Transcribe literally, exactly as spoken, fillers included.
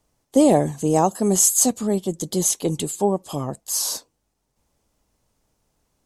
There, the alchemist separated the disc into four parts.